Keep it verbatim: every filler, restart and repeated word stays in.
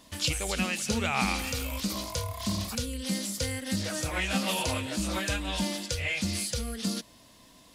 Chito Buenaventura. Ya está bailando, ya está bailando.